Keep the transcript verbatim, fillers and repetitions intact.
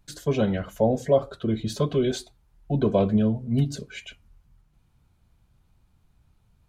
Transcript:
stworzeniach, fąflach, których istotą jest udowadniał nicość.